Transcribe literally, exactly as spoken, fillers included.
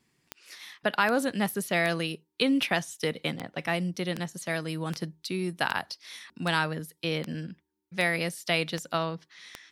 But I wasn't necessarily interested in it. Like I didn't necessarily want to do that when I was in various stages of